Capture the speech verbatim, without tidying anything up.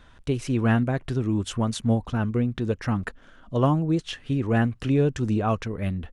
Tacey ran back to the roots once more, clambering to the trunk, along which he ran clear to the outer end.